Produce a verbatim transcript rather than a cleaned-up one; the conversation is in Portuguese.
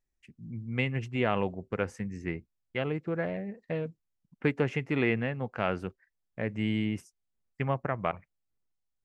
menos diálogo, por assim dizer. E a leitura é, é feito a gente ler, né? No caso, é de cima para baixo.